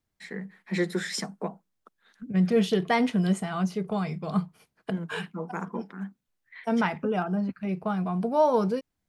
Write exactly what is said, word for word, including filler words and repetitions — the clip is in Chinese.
是还是就是想逛？嗯，就是单纯的想要去逛一逛。嗯，好吧，好吧。但买不了，但是可以逛一逛。不过我最